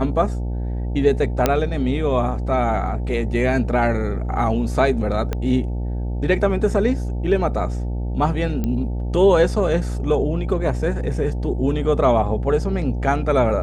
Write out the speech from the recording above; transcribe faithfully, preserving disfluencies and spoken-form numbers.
trampas y detectar al enemigo hasta que llega a entrar a un site, ¿verdad? Y directamente salís y le matás. Más bien, todo eso es lo único que haces, ese es tu único trabajo. Por eso me encanta, la verdad.